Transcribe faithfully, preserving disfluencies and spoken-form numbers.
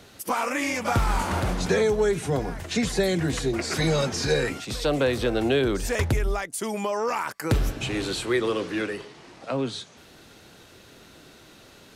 Stay away from her. She's Sanderson's fiancée. She sunbathes in the nude. Shake it like two maracas. She's a sweet little beauty. I was